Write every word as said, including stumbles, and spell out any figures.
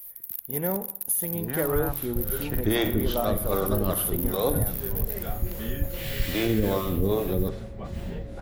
You know, singing karaoke with you makes me bir realize how much I sing your karşında band. değil varlığı ya da